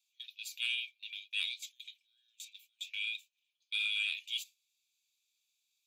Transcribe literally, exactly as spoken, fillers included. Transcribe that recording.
this game, you know, they got some counters in the first half. Uh, just